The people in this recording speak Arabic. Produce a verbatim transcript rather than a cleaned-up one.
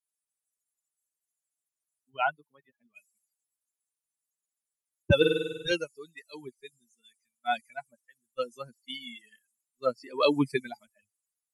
وعنده كوميديا حلوه على فكره. طب تقدر تقول لي اول فيلم كان كان احمد حلمي ظاهر فيه ظاهر فيه او اول فيلم لاحمد حلمي؟